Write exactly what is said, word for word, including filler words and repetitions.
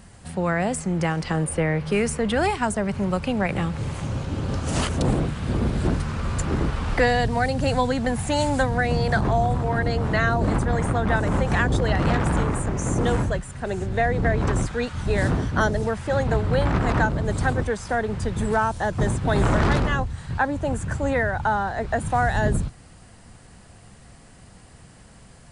for us in downtown Syracuse. So Julia, how's everything looking right now? Good morning, Kate. Well, we've been seeing the rain all morning. Now it's really slowed down. I think actually I am seeing some snowflakes coming very, very discreet here. Um, and we're feeling the wind pick up and the temperature starting to drop at this point. But right now, everything's clear uh, as far as